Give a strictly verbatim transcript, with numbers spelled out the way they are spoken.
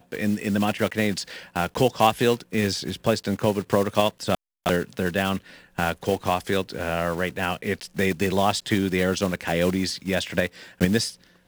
in in the Montreal Canadiens. Uh, Cole Caulfield is is placed in COVID protocol, so they're they're down. Uh, Cole Caulfield uh, right now. It's they they lost to the Arizona Coyotes yesterday. I mean this